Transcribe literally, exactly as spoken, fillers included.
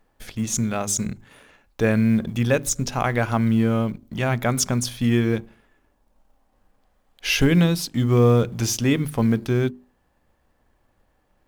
fließen lassen. Denn die letzten Tage haben mir ja ganz, ganz viel Schönes über das Leben vermittelt.